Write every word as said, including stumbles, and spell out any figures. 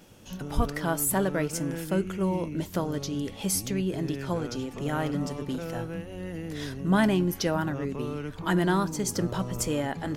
a podcast celebrating the folklore, mythology, history and ecology of the island of Ibiza. My name is Joanna Ruby. I'm an artist and puppeteer and